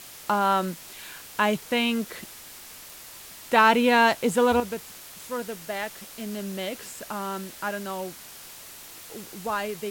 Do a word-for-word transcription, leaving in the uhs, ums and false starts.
Um, I think Daria is a little bit further back in the mix. Um, I don't know why they